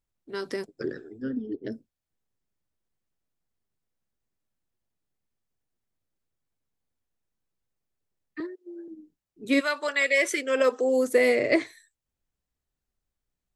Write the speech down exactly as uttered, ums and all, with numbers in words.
No tengo la menor idea. Ah, yo iba a poner ese y no lo puse.